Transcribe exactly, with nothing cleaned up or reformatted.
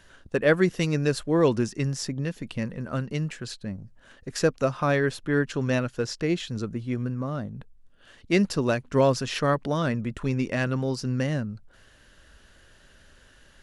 that everything in this world is insignificant and uninteresting, except the higher spiritual manifestations of the human mind. Intellect draws a sharp line between the animals and man.